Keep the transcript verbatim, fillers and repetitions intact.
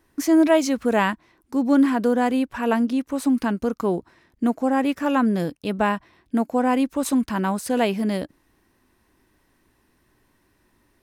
बांसिन रायजोफोरा गुबुन हादोरारि फालांगि फसंथानफोरखौ नखरारि खालामनो एबा नखरारि फसंथानाव सोलायहोनो